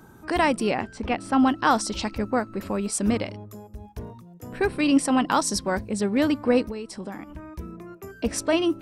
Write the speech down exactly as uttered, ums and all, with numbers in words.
Good idea to get someone else to check your work before you submit it. Proofreading someone else's work is a really great way to learn. Explaining